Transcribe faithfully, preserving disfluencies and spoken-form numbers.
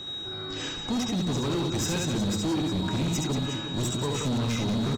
Пушкин позволял писателям, историкам, критикам, выступавшим в нашем